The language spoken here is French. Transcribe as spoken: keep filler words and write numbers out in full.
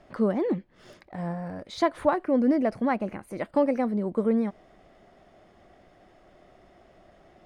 Cohen euh, chaque fois qu'on donnait de la trauma à quelqu'un. C'est-à-dire quand quelqu'un venait au grenier